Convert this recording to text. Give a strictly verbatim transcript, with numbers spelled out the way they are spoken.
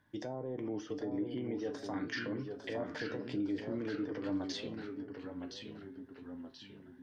Evitare l'uso degli immediate function e altre tecniche simili di programmazione.